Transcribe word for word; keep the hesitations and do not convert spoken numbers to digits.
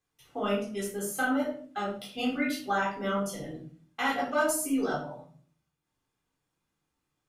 Point is the summit of Cambridge Black Mountain at above sea level.